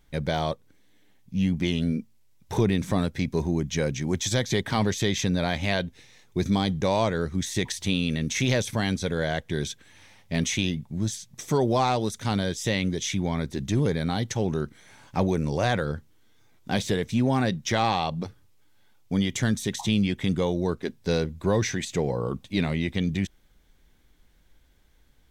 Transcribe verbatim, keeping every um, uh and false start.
about you being put in front of people who would judge you, which is actually a conversation that I had with my daughter, who's sixteen, and she has friends that are actors. And she was, for a while, was kind of saying that she wanted to do it. And I told her I wouldn't let her. I said, if you want a job, when you turn sixteen, you can go work at the grocery store, or, you know, you can do.